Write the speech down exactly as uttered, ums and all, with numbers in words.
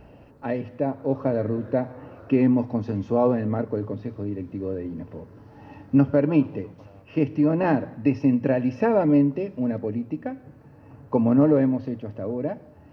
a esta hoja de ruta que hemos consensuado en el marco del Consejo Directivo de INAPOV. Nos permite gestionar descentralizadamente una política, como no lo hemos hecho hasta ahora,